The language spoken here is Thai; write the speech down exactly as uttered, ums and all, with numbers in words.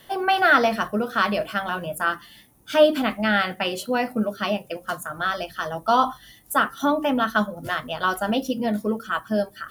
ไม่ไม่นานเลยค่ะคุณลูกค้าเดี๋ยวทางเราเนี่ยจะให้พนักงานไปช่วยคุณลูกค้าอย่างเต็มความสามารถเลยค่ะแล้วก็จากห้องเต็มราคาหกพันบาทเนี่ยเราจะไม่คิดเงินคุณลูกค้าเพิ่มค่ะ